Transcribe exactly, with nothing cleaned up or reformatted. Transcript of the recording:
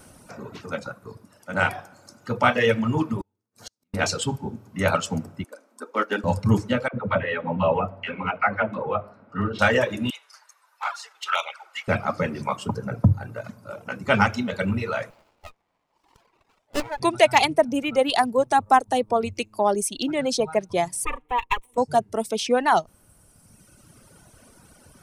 Itu kan satu. Nah, kepada yang menuduh di asas hukum, dia harus membuktikan. The burden of proof-nya kan kepada yang membawa, yang mengatakan bahwa menurut saya ini masih kecurangan. Buktikan apa yang dimaksud dengan Anda. Nanti kan hakim akan menilai. Hukum T K N terdiri dari anggota partai politik Koalisi Indonesia Kerja serta advokat profesional.